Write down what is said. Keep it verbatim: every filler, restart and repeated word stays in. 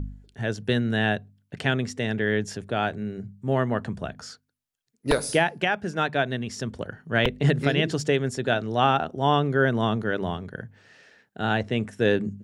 has been that accounting standards have gotten more and more complex. Yes. G A- GAAP has not gotten any simpler, right? And mm-hmm. financial statements have gotten lo- longer and longer and longer. Uh, I think the